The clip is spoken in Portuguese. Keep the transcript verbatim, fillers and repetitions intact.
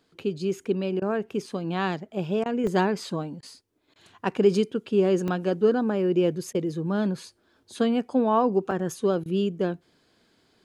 que diz que melhor que sonhar é realizar sonhos. Acredito que a esmagadora maioria dos seres humanos sonha com algo para a sua vida,